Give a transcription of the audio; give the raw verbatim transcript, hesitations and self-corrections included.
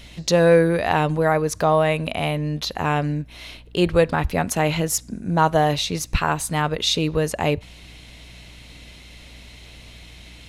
do um, where I was going, and um, Edward, my fiance, his mother, she's passed now, but she was a